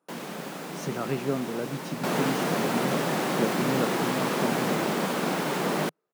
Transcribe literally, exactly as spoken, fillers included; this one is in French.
C'est la région de l'Abitibi-Témiscamingue qui a connu la première tempête.